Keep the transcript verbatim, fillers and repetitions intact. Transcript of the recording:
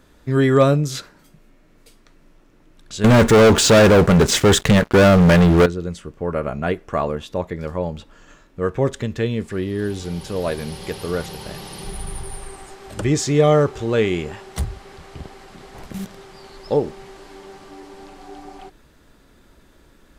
reruns. Soon after Oakside opened its first campground, many residents reported a night prowler stalking their homes. The reports continued for years until I didn't get the rest of it. V C R play. Oh.